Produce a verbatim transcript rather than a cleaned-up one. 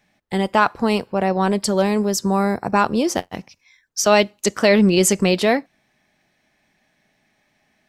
And at that point, what I wanted to learn was more about music. So I declared a music major.